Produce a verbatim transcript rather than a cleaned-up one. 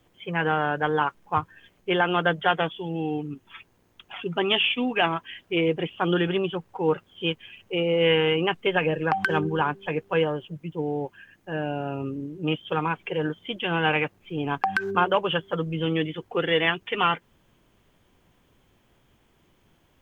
da, dall'acqua e l'hanno adagiata su, sul bagnasciuga eh, prestandole i primi soccorsi eh, in attesa che arrivasse l'ambulanza, che poi ha subito eh, messo la maschera e l'ossigeno alla ragazzina, ma dopo c'è stato bisogno di soccorrere anche Marco